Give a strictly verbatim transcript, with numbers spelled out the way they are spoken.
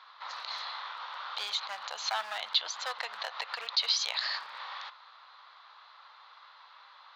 Песня — то самое чувство, когда ты круче всех.